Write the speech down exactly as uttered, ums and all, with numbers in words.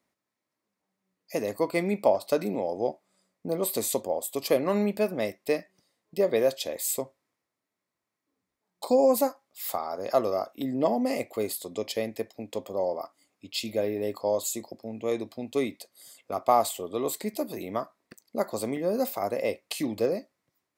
ed ecco che mi porta di nuovo nello stesso posto, cioè non mi permette di avere accesso. Cosa fare? Allora, il nome è questo, docente punto prova, i c galilei corsico punto edu punto it, la password l'ho scritta prima, la cosa migliore da fare è chiudere